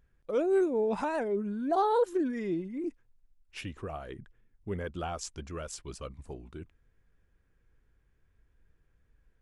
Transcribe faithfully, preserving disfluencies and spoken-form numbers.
"Oh, how lovely!" she cried, when at last the dress was unfolded.